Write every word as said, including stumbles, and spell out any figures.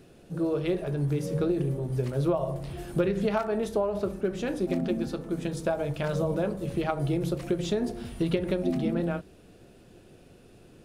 go ahead and then basically remove them as well. But if you have any sort of subscriptions, you can click the subscriptions tab and cancel them. If you have game subscriptions, you can come to game and app